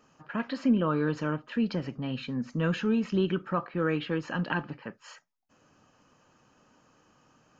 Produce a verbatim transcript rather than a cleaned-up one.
Practicing lawyers are of three designations: notaries, legal procurators and advocates.